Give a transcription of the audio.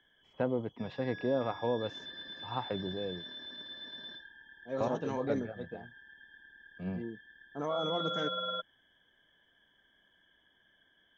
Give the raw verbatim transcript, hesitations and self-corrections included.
سببت مشاكل كده، راح هو بس صحح الجزئية دي. ايوه صراحه هو المخرج جامد في جامد الحته دي. يعني. مم. مم. انا انا برضو كان